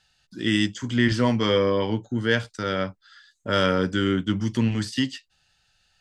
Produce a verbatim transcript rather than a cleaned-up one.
et toutes les jambes euh, recouvertes euh, euh, de, de boutons de moustique.